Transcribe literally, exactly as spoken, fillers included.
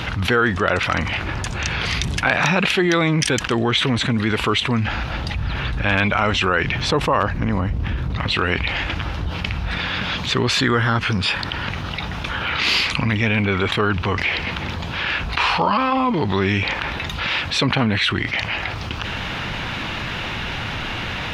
very gratifying. I had a feeling that the worst one was going to be the first one, and I was right. So far, anyway, I was right. So we'll see what happens when we get into the third book. Probably sometime next week.